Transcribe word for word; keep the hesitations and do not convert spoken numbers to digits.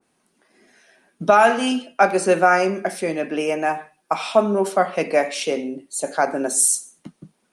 Bailí agus a bhaim ar fiú na bliana a shonrófar chuige sin sa Chadanas.